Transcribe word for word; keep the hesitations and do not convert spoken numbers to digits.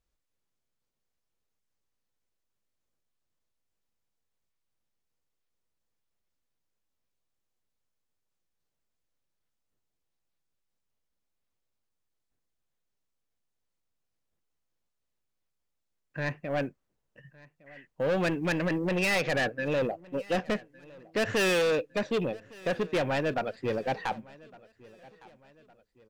ฮะมันโหมันมันมันมันง่ายขนาดนั้นเลยเหรอก็ก็คือก็คือเหมือนก็คือเตรียมไว้ในตอนกลางคืนแล้วก็ทำ